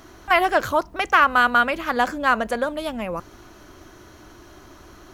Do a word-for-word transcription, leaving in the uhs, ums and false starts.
ถ้าเกิดเขาไม่ตามมามาไม่ทันแล้วคืองานมันจะเริ่มได้ยังไงวะ